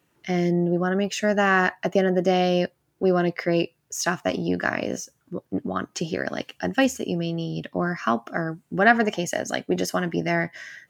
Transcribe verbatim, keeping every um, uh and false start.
And we want to make sure that at the end of the day, we want to create stuff that you guys w- want to hear, like advice that you may need or help or whatever the case is. Like we just want to be there